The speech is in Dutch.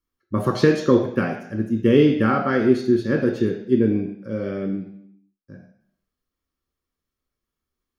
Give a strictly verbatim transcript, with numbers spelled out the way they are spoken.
Maar vaccins kopen tijd. En het idee daarbij is dus hè, dat je in een... Um,